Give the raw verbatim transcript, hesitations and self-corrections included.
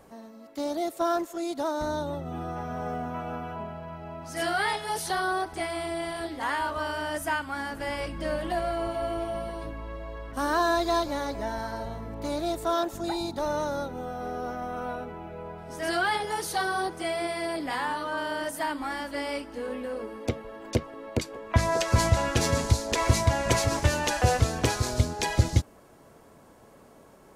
Téléphone freedom. So elle me chantait la rose à moi avec de l'eau. Aïe aïe aïe aïe, téléphone freedom. So elle me chantait la rose à moi avec de l'eau.